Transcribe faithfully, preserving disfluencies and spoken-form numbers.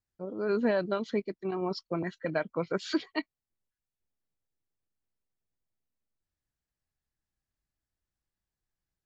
O sea, no sé qué tenemos con escalar cosas.